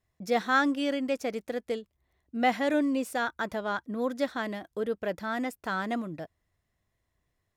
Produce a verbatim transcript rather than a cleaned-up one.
ജഹാംഗീറിന്റെ ചരിത്രത്തിൽ മെഹ്ർ ഉൻ നിസ അഥവാ നൂർജഹാന് ഒരു പ്രധാന സ്ഥാനമുണ്ട്.